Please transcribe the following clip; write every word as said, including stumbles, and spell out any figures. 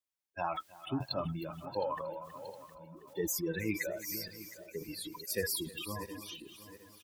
per tuta mia coro desiregas che vi successu giorgi.